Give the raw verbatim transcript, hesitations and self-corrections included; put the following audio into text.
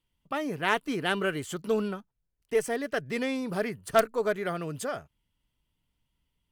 तपाईँ राती राम्ररी सुत्नुहुन्न त्यसैले त दिनैभरि झर्को गरिरहनुहुन्छ।